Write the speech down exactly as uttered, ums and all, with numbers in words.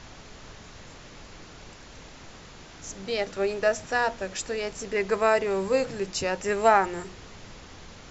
сбер твой недостаток что я тебе говорю выключи от ивана